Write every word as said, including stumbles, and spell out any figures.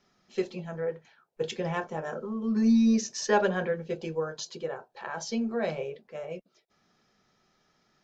fifteen hundred, but you're going to have to have at least seven hundred fifty words to get a passing grade, okay?